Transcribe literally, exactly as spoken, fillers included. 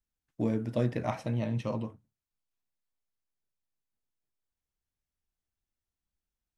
وبتايتل احسن يعني ان شاء الله.